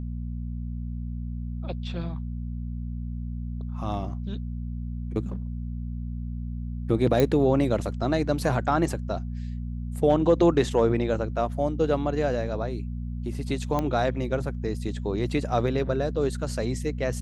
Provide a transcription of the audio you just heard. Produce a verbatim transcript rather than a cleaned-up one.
अच्छा। हाँ। ल- क्योंकि क्योंकि भाई तू वो नहीं कर सकता ना, एकदम से हटा नहीं सकता। फोन को तू डिस्ट्रॉय भी नहीं कर सकता, फोन तो जब मर्जी आ जाएगा भाई। किसी चीज को हम गायब नहीं कर सकते, इस चीज को, ये चीज अवेलेबल है तो इसका सही से कैसे